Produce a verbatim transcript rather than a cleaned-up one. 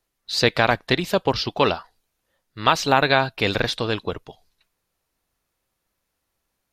Se caracteriza por su cola, más larga que el resto del cuerpo.